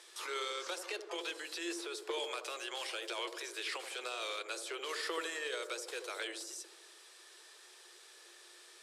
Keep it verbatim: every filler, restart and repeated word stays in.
Le basket pour débuter ce sport matin dimanche avec la reprise des championnats nationaux. Cholet Basket a réussi